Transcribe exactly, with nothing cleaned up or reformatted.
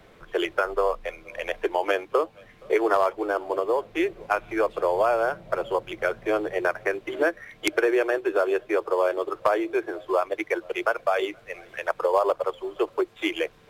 realizando en, en este momento. Es una vacuna monodosis, ha sido aprobada para su aplicación en Argentina y previamente ya había sido aprobada en otros países. En Sudamérica el primer país en, en aprobarla para su uso fue Chile.